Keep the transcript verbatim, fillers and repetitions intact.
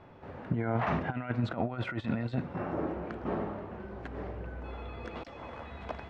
Your handwriting's got worse recently, has it?